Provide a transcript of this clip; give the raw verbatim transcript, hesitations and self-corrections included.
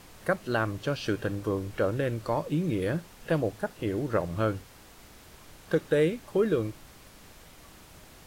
cách làm cho sự thịnh vượng trở nên có ý nghĩa theo một cách hiểu rộng hơn. Thực tế, khối lượng